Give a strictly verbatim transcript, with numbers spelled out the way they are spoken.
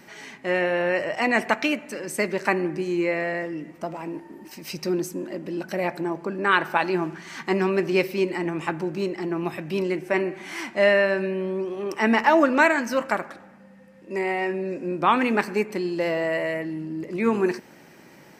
أنا التقيت سابقا طبعا في تونس بالقراقنة وكل نعرف عليهم أنهم مضيافين، أنهم حبوبين، أنهم محبين للفن. أما أول مرة نزور قرقنة بعمري ما خديت اليوم